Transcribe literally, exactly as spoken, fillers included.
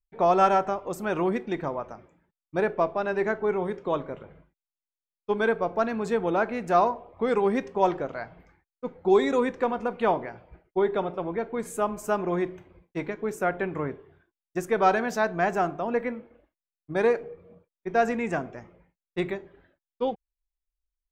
Call आ रहा था, उसमें रोहित लिखा हुआ था। मेरे पापा ने देखा कोई रोहित कॉल कर रहा है, तो मेरे पापा ने मुझे बोला कि जाओ कोई रोहित कॉल कर रहा है। तो कोई रोहित का मतलब क्या हो गया? कोई का मतलब हो गया कोई सम सम रोहित, ठीक है, कोई सर्टेन रोहित, जिसके बारे में शायद मैं जानता हूँ लेकिन मेरे पिताजी नहीं जानते हैं, ठीक है। तो